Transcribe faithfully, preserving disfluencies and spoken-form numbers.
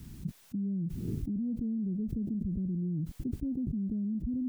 이어 우리에 대한 노골적인 도발이며 폭발을 경고하는 패런